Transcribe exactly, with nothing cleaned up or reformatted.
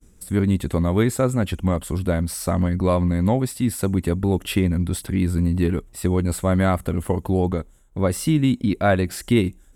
Сверните то на Вейса, значит мы обсуждаем самые главные новости и события блокчейн-индустрии за неделю. Сегодня с вами авторы форклога Василий и Алекс Кей.